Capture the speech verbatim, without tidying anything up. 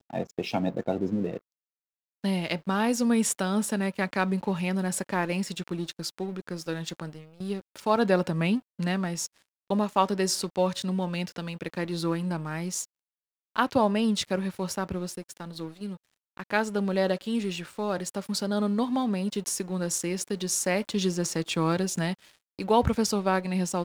a esse fechamento da Casa das Mulheres. É, é mais uma instância, né, que acaba incorrendo nessa carência de políticas públicas durante a pandemia, fora dela também, né, mas como a falta desse suporte no momento também precarizou ainda mais. Atualmente, quero reforçar para você que está nos ouvindo, a Casa da Mulher aqui em Juiz de Fora está funcionando normalmente de segunda a sexta, de sete às dezessete horas, né? Igual o professor Wagner ressaltou